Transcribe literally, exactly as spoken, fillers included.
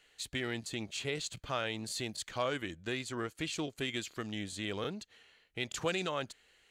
experiencing chest pain since COVID. These are official figures from New Zealand. In twenty nineteen,